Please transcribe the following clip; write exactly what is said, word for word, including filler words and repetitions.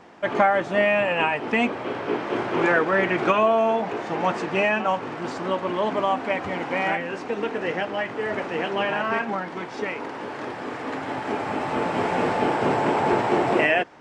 The car's in, and I think we are ready to go. So once again, oh, just a little bit, a little bit off back here in the back. Right, let's get a look at the headlight there. Got the headlight on. I think we're in good shape. Yeah.